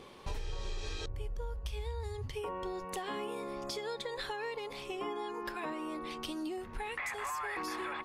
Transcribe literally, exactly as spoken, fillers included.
People killing, people dying, children hurting, hear them crying. Can you practice what you